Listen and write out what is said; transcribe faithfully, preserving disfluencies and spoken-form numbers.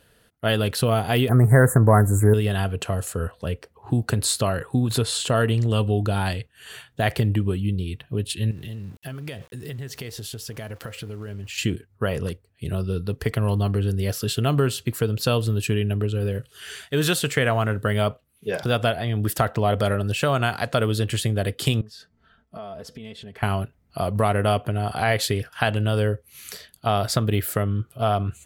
right? Like, so I, I mean, Harrison Barnes is really an avatar for like who can start, who's a starting level guy that can do what you need, which in, in, I mean, again, in his case, it's just a guy to pressure the rim and shoot, right? Like, you know, the, the pick and roll numbers and the isolation numbers speak for themselves and the shooting numbers are there. It was just a trade I wanted to bring up. Yeah. I thought that, I mean, we've talked a lot about it on the show, and I, I thought it was interesting that a Kings uh, S B Nation account uh, brought it up. And uh, I actually had another, uh, somebody from, um,